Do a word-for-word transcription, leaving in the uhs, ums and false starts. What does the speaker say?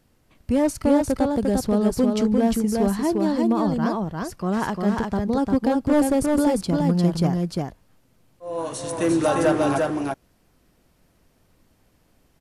Pihak sekolah tetap tegas walaupun jumlah siswa hanya lima orang, sekolah akan tetap melakukan proses belajar mengajar. Sistem belajar mengajar